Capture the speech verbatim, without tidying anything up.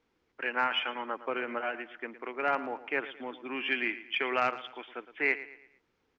prenašano na prvem radijskem programu, kjer smo združili čevljarsko srce